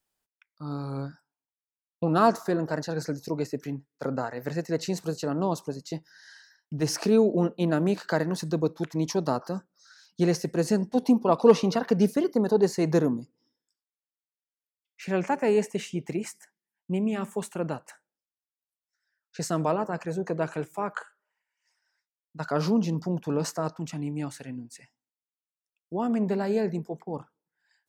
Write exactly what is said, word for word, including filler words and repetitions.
Uh, un alt fel în care încearcă să-l distrugă este prin trădare. Versetele cincisprezece la nouăsprezece descriu un inamic care nu se dă bătut niciodată. El este prezent tot timpul acolo și încearcă diferite metode să-i dărâme. Și realitatea este și trist, Neemia a fost trădat. Și Sanbalat a crezut că dacă îl fac, dacă ajunge în punctul ăsta, atunci Neemia o să renunțe. Oameni de la el din popor